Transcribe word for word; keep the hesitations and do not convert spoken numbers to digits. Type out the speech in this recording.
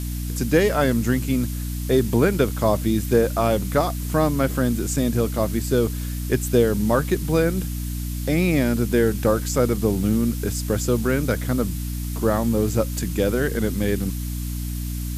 Today I am drinking a blend of coffees that I've got from my friends at Sandhill Coffee. So it's their Market Blend and their Dark Side of the Loon Espresso Blend. I kind of ground those up together and it made an